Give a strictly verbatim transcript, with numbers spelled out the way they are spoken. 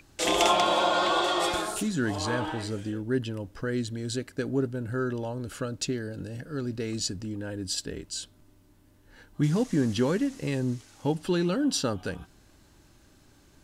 These are examples of the original praise music that would have been heard along the frontier in the early days of the United States. We hope you enjoyed it and hopefully learned something.